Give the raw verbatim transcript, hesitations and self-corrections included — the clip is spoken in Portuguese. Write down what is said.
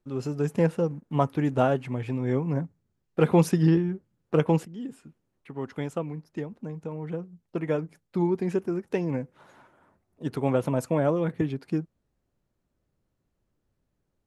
Vocês dois têm essa maturidade, imagino eu, né? Pra conseguir, para conseguir isso. Tipo, eu te conheço há muito tempo, né? Então eu já tô ligado que tu tem certeza que tem, né? E tu conversa mais com ela, eu acredito que